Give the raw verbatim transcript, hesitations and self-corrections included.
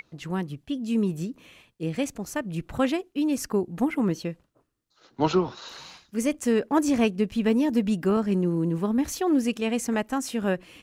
adjoint du Pic du Midi et responsable du projet UNESCO. Bonjour monsieur. Bonjour. Vous êtes en direct depuis Bagnères de Bigorre et nous, nous vous remercions de nous éclairer ce matin sur